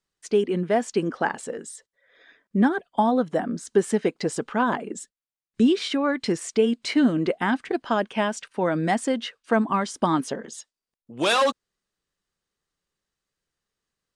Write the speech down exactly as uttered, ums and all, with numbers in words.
Estate investing classes. Not all of them specific to Surprise. Be sure to stay tuned after the podcast for a message from our sponsors. Well,